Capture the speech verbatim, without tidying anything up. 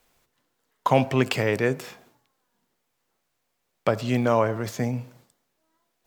complicated, but you know everything.